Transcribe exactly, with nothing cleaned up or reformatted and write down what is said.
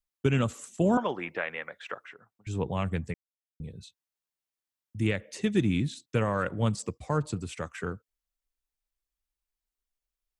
But in a formally dynamic structure, which is what Lonergan thinking is, the activities that are at once the parts of the structure